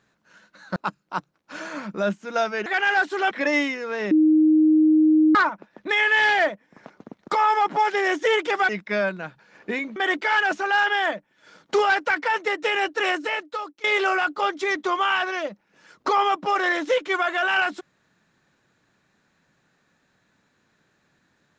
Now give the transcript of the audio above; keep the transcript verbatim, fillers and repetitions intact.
La Sudamericana, la Sudamericana, increíble. ¡Ah! ¡Nene! ¿Cómo puedes decir que va americana? Americana, Salame. Tu atacante tiene trescientos kilos, la concha de tu madre. ¿Cómo puedes decir que va a ganar a su...